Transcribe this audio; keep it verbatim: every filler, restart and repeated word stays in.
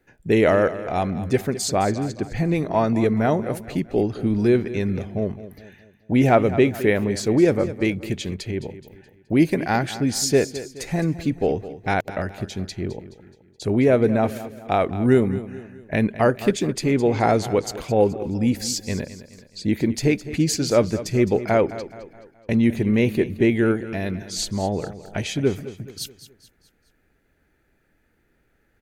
They are um, different sizes depending on the amount of people who live in the home. We have a big family, so we have a big kitchen table. We can actually sit ten people at our kitchen table. So we have enough uh, room, and our kitchen table has what's called leaves in it. So you can take pieces of the table out, and you can make it bigger and smaller. I should have